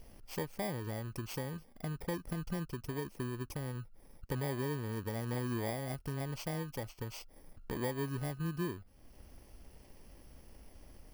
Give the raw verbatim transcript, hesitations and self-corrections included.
So far as I'm concerned, I'm quite contented to wait for your return, the more willingly that I know you are acting on the side of justice. But what will you have me do?